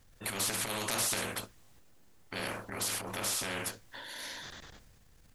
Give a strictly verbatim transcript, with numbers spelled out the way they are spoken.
O que você falou tá certo. É, o que você falou tá certo.